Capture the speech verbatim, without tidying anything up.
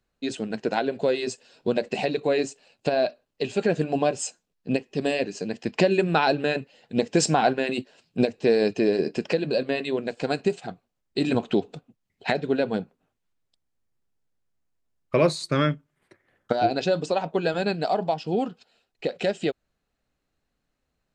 وإنك تتعلم كويس وإنك تحل كويس. فالفكرة في الممارسة، إنك تمارس، إنك تتكلم مع ألمان، إنك تسمع ألماني، إنك ت- ت- تتكلم الألماني، وإنك كمان تفهم إيه اللي مكتوب. الحاجات دي كلها مهمة. خلاص تمام. و- فأنا شايف بصراحة بكل أمانة إن أربع شهور ك- كافية.